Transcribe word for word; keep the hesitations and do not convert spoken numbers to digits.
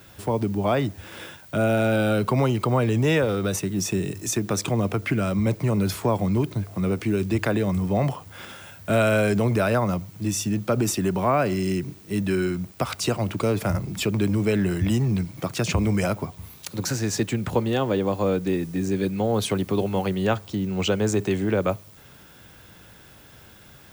Foire de Bourail. Euh, comment, il, comment elle est née euh, bah c'est, c'est, c'est parce qu'on n'a pas pu la maintenir notre foire en août, on n'a pas pu la décaler en novembre. Euh, donc derrière, on a décidé de ne pas baisser les bras et, et de partir, en tout cas, sur de nouvelles lignes, de partir sur Nouméa, quoi. Donc ça, c'est, c'est une première. Il va y avoir euh, des, des événements sur l'hippodrome Henri Millard qui n'ont jamais été vus là-bas.